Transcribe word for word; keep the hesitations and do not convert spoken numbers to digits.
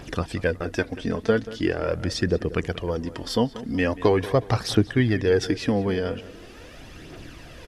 le trafic intercontinental qui a baissé d'à peu près quatre-vingt-dix pour cent, mais encore une fois parce qu'il y a des restrictions au voyage.